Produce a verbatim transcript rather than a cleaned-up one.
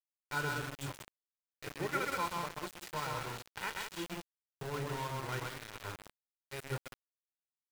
out of Utah. And we're going to talk about this trial that's actually going on right now. And the